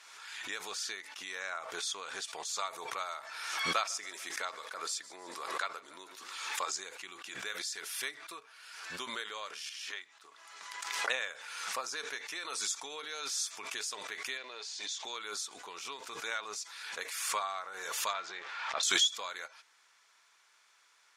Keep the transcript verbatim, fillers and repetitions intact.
E é você que é a pessoa responsável para dar significado a cada segundo, a cada minuto, fazer aquilo que deve ser feito do melhor jeito. É fazer pequenas escolhas, porque são pequenas escolhas, o conjunto delas é que fazem a sua história